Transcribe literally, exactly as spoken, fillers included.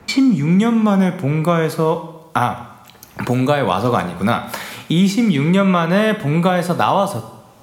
이십육 년 만에 본가에서 아 본가에 와서가 아니구나. 이십육 년 만에 본가에서 나와서